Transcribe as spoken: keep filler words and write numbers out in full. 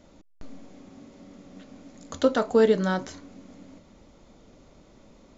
кто такой ренат